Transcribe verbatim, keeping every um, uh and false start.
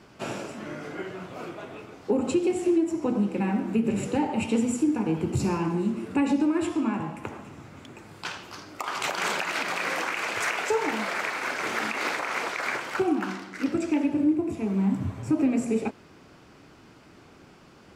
Určitě s tím něco podnikneme, vydržte, ještě zjistím tady ty přání. Takže Tomáš Komárek. Tome, Tome, je počkej, ty první popřeju, ne? Co ty myslíš?